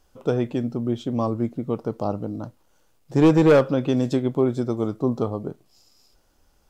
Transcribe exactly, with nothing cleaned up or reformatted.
সপ্তাহে কিন্তু বেশি মাল বিক্রি করতে পারবেন না। ধীরে ধীরে আপনাকে নিজেকে পরিচিত করে তুলতে হবে।